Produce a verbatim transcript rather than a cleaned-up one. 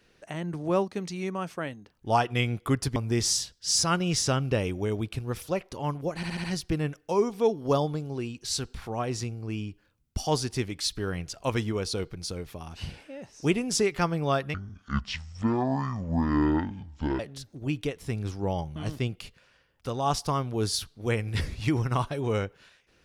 And welcome to you, my friend. Lightning, good to be on this sunny Sunday where we can reflect on what has been an overwhelmingly, surprisingly positive experience of a U S Open so far. Yes. We didn't see it coming, Lightning. It's very rare that we get things wrong. Mm. I think the last time was when you and I were